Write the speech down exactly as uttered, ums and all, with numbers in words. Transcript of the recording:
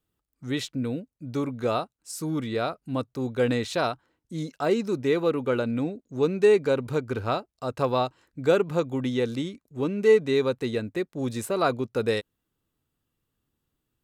ವಿಷ್ಣು, ದುರ್ಗಾ, ಸೂರ್ಯ ಮತ್ತು ಗಣೇಶ ಈ ಐದು ದೇವರುಗಳನ್ನು ಒಂದೇ ಗರ್ಭಗೃಹ ಅಥವಾ ಗರ್ಭಗುಡಿಯಲ್ಲಿ ಒಂದೇ ದೇವತೆಯಂತೆ ಪೂಜಿಸಲಾಗುತ್ತದೆ.